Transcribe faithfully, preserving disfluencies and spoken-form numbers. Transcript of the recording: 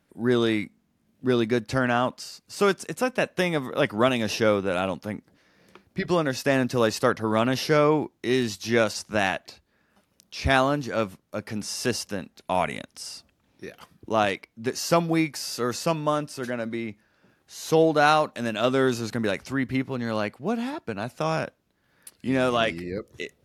really, really good turnouts. So it's it's like that thing of like running a show that I don't think people understand until they start to run a show is just that challenge of a consistent audience. Yeah. Like the, some weeks or some months are going to be sold out, and then others there's going to be like three people, and you're like, what happened? I thought, you know, like yep. it,